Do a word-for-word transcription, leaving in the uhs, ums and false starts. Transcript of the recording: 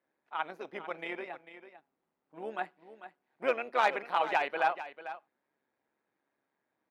อ่านหนังสือพิมพ์วันนี้หรือยังรู้ไหมรู้ไหมเรื่องนั้นกลายเป็นข่าวใหญ่ไปแล้ว